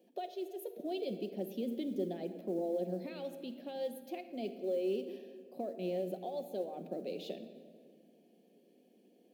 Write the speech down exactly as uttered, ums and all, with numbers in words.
But she's disappointed because he has been denied parole at her house because technically Courtney is also on probation.